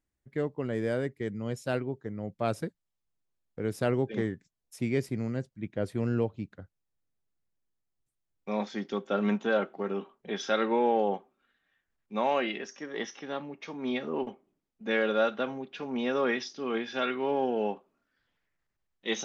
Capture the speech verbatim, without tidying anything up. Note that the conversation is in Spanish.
quedo con la idea de que no es algo que no pase, pero es algo sí. que sigue sin una explicación lógica. No, sí, totalmente de acuerdo. Es algo, no, y es que, es que da mucho miedo, de verdad da mucho miedo esto, es algo, es